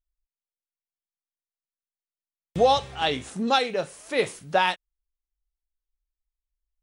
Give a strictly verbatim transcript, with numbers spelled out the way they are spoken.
What a made a fifth that